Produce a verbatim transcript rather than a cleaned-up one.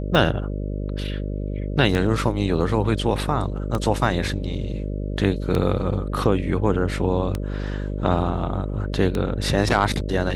那那也就说明有的时候会做饭了。那做饭也是你这个课余或者说啊、呃、这个闲暇时间的